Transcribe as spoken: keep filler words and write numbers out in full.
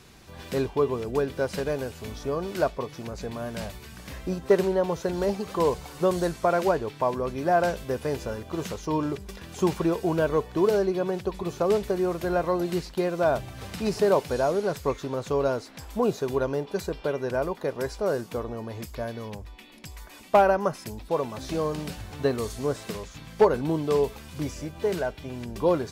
El juego de vuelta será en Asunción la próxima semana. Y terminamos en México, donde el paraguayo Pablo Aguilar, defensa del Cruz Azul, sufrió una ruptura del ligamento cruzado anterior de la rodilla izquierda y será operado en las próximas horas. Muy seguramente se perderá lo que resta del torneo mexicano. Para más información de los nuestros por el mundo, visite Latin Goles.